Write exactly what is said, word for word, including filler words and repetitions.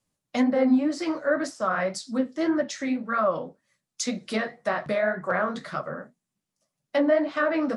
and then using herbicides within the tree row to get that bare ground cover, and then having the